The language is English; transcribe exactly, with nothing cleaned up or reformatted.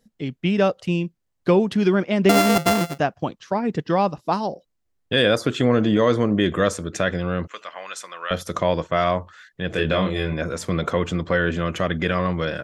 a beat up team go to the rim, and they at that point try to draw the foul. Yeah, that's what you want to do. You always want to be aggressive, attacking the rim, put the onus on the refs to call the foul. And if they don't, then that's when the coach and the players, you know, try to get on them. But